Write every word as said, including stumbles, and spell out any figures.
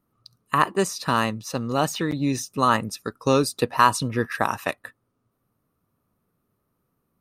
At this time some lesser used lines were closed to passenger traffic.